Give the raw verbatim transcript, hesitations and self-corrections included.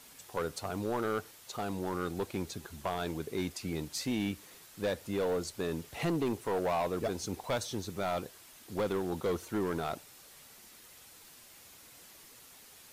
It's part of Time Warner. Time Warner looking to combine with A T and T. That deal has been pending for a while. There have yep. been some questions about whether it will go through or not.